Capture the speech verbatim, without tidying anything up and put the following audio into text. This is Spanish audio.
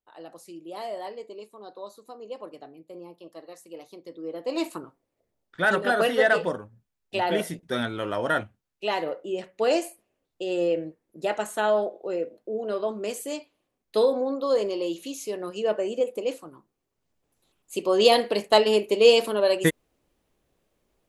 a la posibilidad de darle teléfono a toda su familia, porque también tenían que encargarse que la gente tuviera teléfono. Claro, claro, sí, era que, por claro, implícito en lo laboral. Claro, y después, eh, ya pasado eh, uno o dos meses, todo el mundo en el edificio nos iba a pedir el teléfono. Si podían prestarles el teléfono para que... Sí.